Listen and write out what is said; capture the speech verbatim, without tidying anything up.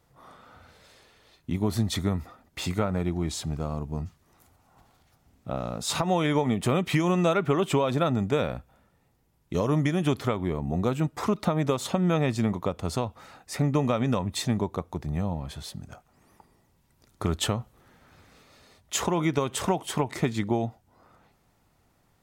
이곳은 지금 비가 내리고 있습니다, 여러분. 아, 삼오일공님, 저는 비 오는 날을 별로 좋아하진 않는데 여름비는 좋더라고요. 뭔가 좀 푸릇함이 더 선명해지는 것 같아서 생동감이 넘치는 것 같거든요. 하셨습니다. 그렇죠. 초록이 더 초록초록해지고